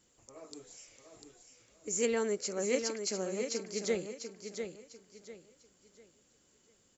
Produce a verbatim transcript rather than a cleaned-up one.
зеленый человечек человечек диджей